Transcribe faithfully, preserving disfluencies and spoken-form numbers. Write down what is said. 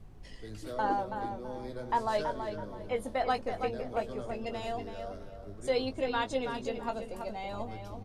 Um, and like, and like, it's a bit like a finger, like your fingernail. So you can imagine if you didn't have a fingernail,